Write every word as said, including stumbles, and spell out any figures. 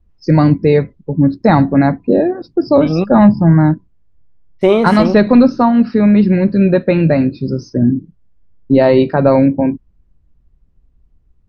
se manter por muito tempo, né? Porque as pessoas se Sim, cansam, né? sim, A não sim. ser quando são filmes muito independentes, assim. E aí cada um